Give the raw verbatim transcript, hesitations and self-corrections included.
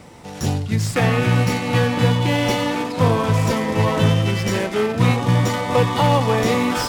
You say you're looking for someone who's never weak, but always